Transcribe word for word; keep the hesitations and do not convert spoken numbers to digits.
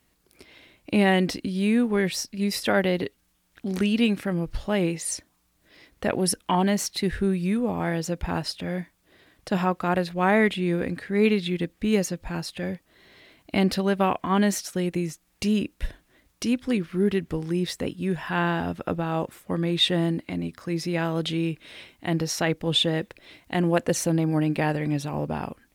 And you were you started leading from a place that was honest to who you are as a pastor, to how God has wired you and created you to be as a pastor, and to live out honestly these deep, deeply rooted beliefs that you have about formation and ecclesiology and discipleship and what the Sunday morning gathering is all about.